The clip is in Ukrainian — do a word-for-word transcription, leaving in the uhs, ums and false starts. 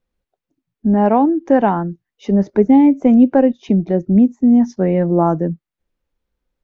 Нерон – тиран, що не спиняється ні перед чим для зміцнення своєї влади